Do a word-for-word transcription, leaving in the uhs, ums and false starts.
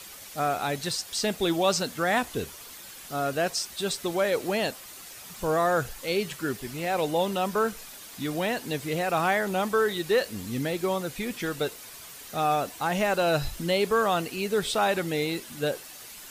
uh, I just simply wasn't drafted. Uh, that's just the way it went for our age group. If you had a low number, you went, and if you had a higher number, you didn't. You may go in the future, but uh, I had a neighbor on either side of me that